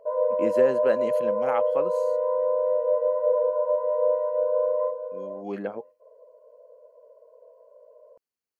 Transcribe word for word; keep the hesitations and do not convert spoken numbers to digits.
إزاز بقى نقفل الملعب خالص، واللي هو